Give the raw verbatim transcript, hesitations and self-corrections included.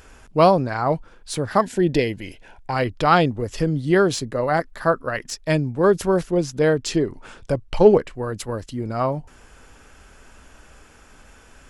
Well now, Sir Humphrey Davy, I dined with him years ago at Cartwright's, and Wordsworth was there too, the poet Wordsworth, you know."